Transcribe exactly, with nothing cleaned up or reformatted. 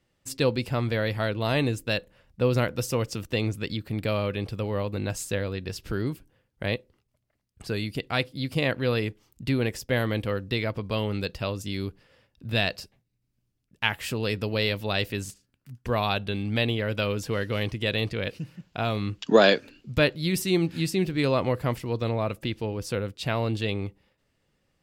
still become very hard line is that those aren't the sorts of things that you can go out into the world and necessarily disprove, right? So you can I you can't really do an experiment or dig up a bone that tells you that actually the way of life is broad and many are those who are going to get into it. Um, right. But you seem you seem to be a lot more comfortable than a lot of people with sort of challenging